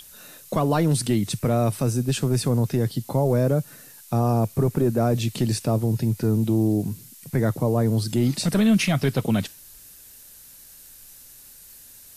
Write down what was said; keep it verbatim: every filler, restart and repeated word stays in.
com a Lionsgate para fazer, deixa eu ver se eu anotei aqui qual era a propriedade que eles estavam tentando pegar com a Lionsgate. Mas também não tinha treta com o Netflix.